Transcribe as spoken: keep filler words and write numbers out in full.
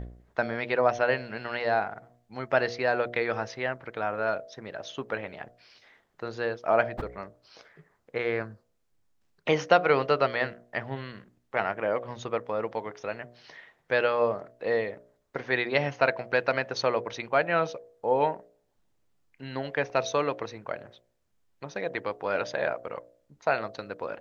También me quiero basar en, en una idea muy parecida a lo que ellos hacían, porque la verdad se mira súper genial. Entonces, ahora es mi turno. Eh, esta pregunta también es un, bueno, creo que es un superpoder un poco extraño, pero eh, ¿preferirías estar completamente solo por cinco años o nunca estar solo por cinco años? No sé qué tipo de poder sea, pero sale la opción de poder.